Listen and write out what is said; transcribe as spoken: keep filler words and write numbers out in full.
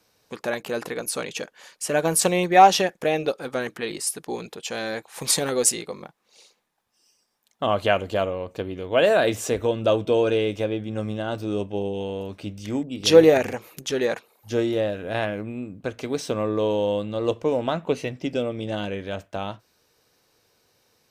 ascoltare anche le altre canzoni, cioè se la canzone mi piace prendo e va in playlist, punto, cioè funziona così con me. No, chiaro, chiaro, ho capito. Qual era il secondo autore che avevi nominato dopo Kid Yugi? Che... Geolier, Geolier. Geolier, eh, perché questo non l'ho non l'ho proprio manco sentito nominare in realtà.